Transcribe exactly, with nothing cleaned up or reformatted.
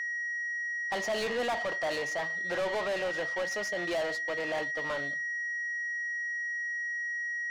Al salir de la fortaleza, Drogo ve los refuerzos enviados por el Alto Mando.